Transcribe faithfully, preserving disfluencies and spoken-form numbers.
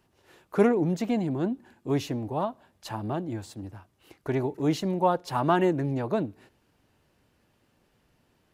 그를 움직인 힘은 의심과 자만이었습니다. 그리고 의심과 자만의 능력은